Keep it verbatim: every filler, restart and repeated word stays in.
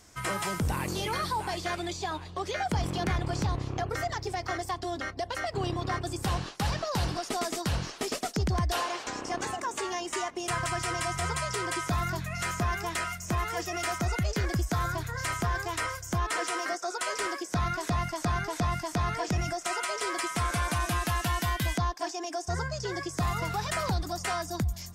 Tira uma roupa e joga no chão. O clima vai esquentar no colchão. Eu por cima que vai começar tudo. Depois pego e mudo a posição. Vai rebolando gostoso, do jeito que tu adora. Já você calcinha, enfia a piroca. Vou gemer gostoso pedindo que soca. Soca, soca, vou gemer gostoso pedindo que soca. Soca, soca, vou gemer gostoso pedindo que soca. Soca, soca, soca, soca, vou gemer gostoso pedindo que soca. Soca, vou gemer gostoso pedindo que soca. Vou rebolando gostoso.